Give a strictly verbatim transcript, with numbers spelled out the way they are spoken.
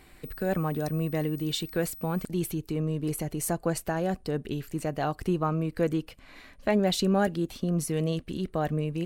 Kör Magyar Művelődési Központ díszítőművészeti szakosztálya több évtizede aktívan működik. Fenyvesi Margit hímző népi iparművész